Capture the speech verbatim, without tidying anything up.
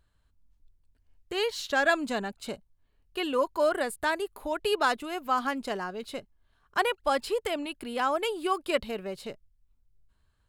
તે શરમજનક છે કે લોકો રસ્તાની ખોટી બાજુએ વાહન ચલાવે છે અને પછી તેમની ક્રિયાઓને યોગ્ય ઠેરવે છે.